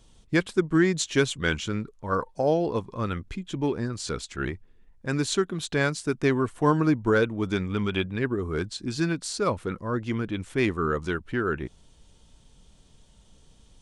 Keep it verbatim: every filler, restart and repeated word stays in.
Yet the breeds just mentioned are all of unimpeachable ancestry, and the circumstance that they were formerly bred within limited neighborhoods is in itself an argument in favor of their purity.